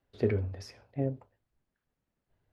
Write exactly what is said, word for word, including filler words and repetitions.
してるんですよね。